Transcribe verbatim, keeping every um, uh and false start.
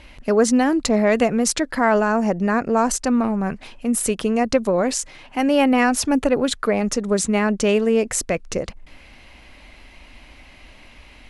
It was known to her that Mister Carlyle had not lost a moment in seeking a divorce, and the announcement that it was granted was now daily expected.